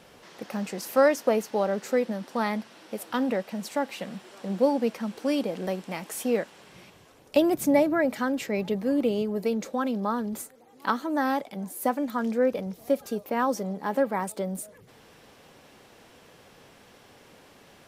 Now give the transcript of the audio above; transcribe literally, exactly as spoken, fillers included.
The country's first wastewater treatment plant is under construction and will be completed late next year. In its neighboring country, Djibouti, within twenty months, Ahmed and seven hundred fifty thousand other residents